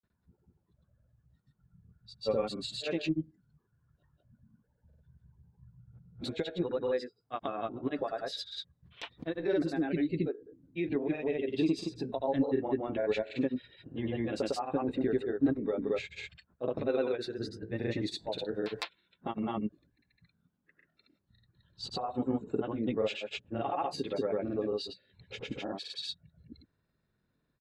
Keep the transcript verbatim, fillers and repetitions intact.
So some stretching. Some stretching of the legs uh, lengthwise. And it doesn't matter, you can do it either way, it just needs to all end in one direction. You're, you're going to stop with your, your lengthening brush. Otherwise, this is the definition sponsor. Um, um, soften with the lengthening brush in the opposite direction, and those marks.